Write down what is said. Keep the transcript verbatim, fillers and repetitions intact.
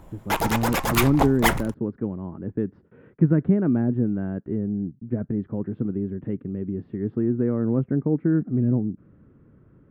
It's like, you know, I wonder if that's what's going on. If it's because I can't imagine that in Japanese culture some of these are taken maybe as seriously as they are in Western culture. I mean, I don't.